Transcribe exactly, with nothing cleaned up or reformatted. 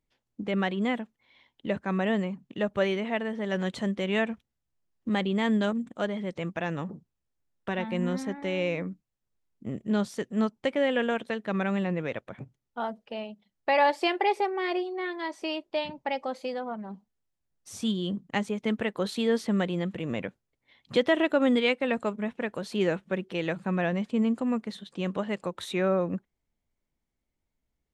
De marinar. Los camarones los podéis dejar desde la noche anterior, marinando o desde temprano, para que no se Ah, te, no se, no te quede el olor del camarón en la nevera, pues. ok. Pero siempre se marinan así, estén precocidos o no. Sí, así estén precocidos, se marinan primero. Yo te recomendaría que los compres precocidos, porque los camarones tienen como que sus tiempos de cocción